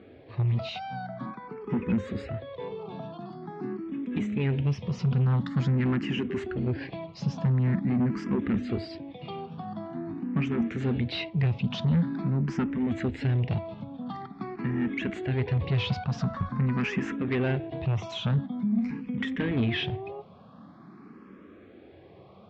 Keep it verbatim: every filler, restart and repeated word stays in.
chomić. Po prostu se. Istnieją dwa sposoby na utworzenie macierzy dyskowych w systemie Linux OpenSUSE. Można to zrobić graficznie lub za pomocą C M D. Przedstawię ten pierwszy sposób, ponieważ jest o wiele prostszy i czytelniejszy.